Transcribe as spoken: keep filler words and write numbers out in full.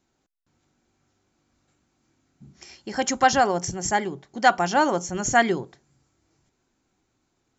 я хочу пожаловаться на салют куда пожаловаться на салют